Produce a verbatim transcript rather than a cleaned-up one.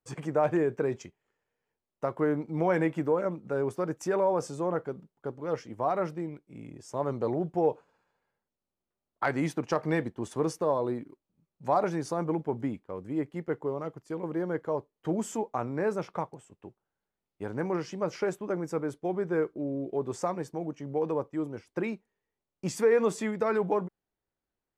i dalje je treći. Tako je moj neki dojam da je u stvari cijela ova sezona, kad, kad pogledaš i Varaždin i Slaven Belupo, ajde Istru čak ne bi tu svrstao, ali Varaždin i Slaven Belupo bi, kao dvije ekipe koje onako cijelo vrijeme kao tu su, a ne znaš kako su tu. Jer ne možeš imati šest utakmica bez pobjede, u, od osamnaest mogućih bodova ti uzmeš tri i svejedno si i dalje u borbi.